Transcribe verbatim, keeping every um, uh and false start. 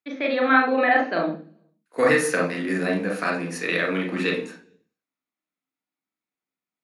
Que seria uma aglomeração. Correção, eles ainda fazem isso aí, é o único jeito.